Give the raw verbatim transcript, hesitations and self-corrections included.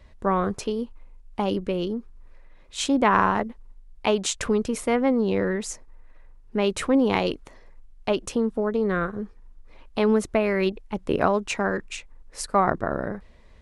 Bronte, A B. She died, aged twenty-seven years, May twenty-eighth, eighteen forty-nine, and was buried at the Old Church, Scarborough.